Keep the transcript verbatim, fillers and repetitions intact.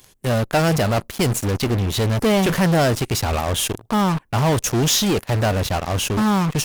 呃，刚刚讲到骗子的这个女生呢，对，就看到了这个小老鼠，哦，然后厨师也看到了小老鼠，哦，就